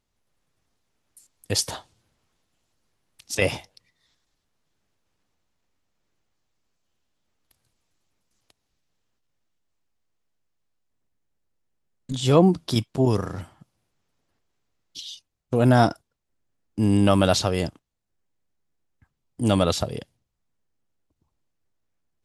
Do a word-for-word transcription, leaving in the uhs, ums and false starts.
Esta. Sí. Yom Kippur. Suena. No me la sabía. No me la sabía.